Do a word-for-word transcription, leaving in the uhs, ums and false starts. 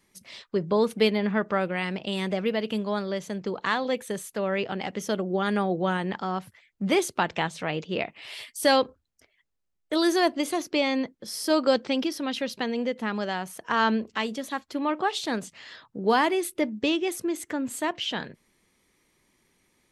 We've both been in her program, and everybody can go and listen to Alex's story on episode one oh one of this podcast right here. So Elizabeth, this has been so good. Thank you so much for spending the time with us. Um, I just have two more questions. What is the biggest misconception